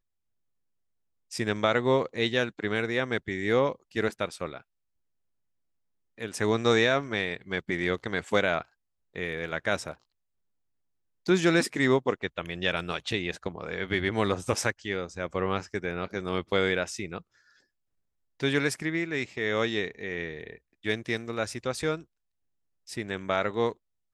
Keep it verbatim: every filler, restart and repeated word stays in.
Sin embargo, ella el primer día me pidió, quiero estar sola. El segundo día me, me pidió que me fuera eh, de la casa. Entonces yo le escribo porque también ya era noche y es como de vivimos los dos aquí, o sea, por más que te enojes, no me puedo ir así, ¿no? Entonces yo le escribí y le dije, oye, eh, yo entiendo la situación, sin embargo,